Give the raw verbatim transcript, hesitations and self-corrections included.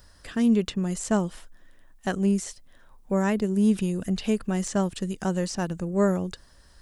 kinder to myself, at least, were I to leave you and take myself to the other side of the world.